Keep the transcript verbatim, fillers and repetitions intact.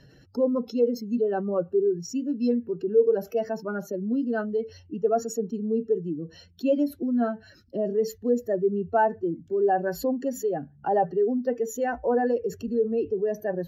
cómo quieres vivir el amor, pero decide bien porque luego las quejas van a ser muy grandes y te vas a sentir muy perdido. ¿Quieres una eh, respuesta de mi parte, por la razón que sea, a la pregunta que sea? Órale, escríbeme y te voy a estar respondiendo.